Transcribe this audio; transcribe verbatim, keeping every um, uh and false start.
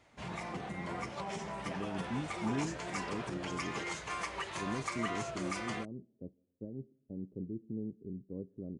Wenn dies means an Außenregelung. Wir möchten durch den Umgang das Strength and Conditioning in Deutschland